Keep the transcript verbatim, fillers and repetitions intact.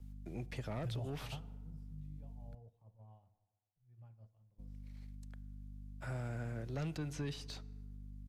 Ein Pirat ja, ruft... sind die auch, aber wir meinen was anderes. Äh, Land in Sicht.